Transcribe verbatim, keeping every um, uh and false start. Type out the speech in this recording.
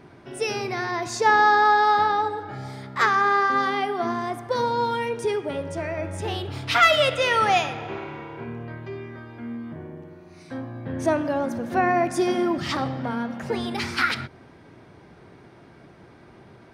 In a show, I was born to entertain. How you doing? Some girls prefer to help mom clean. Ha!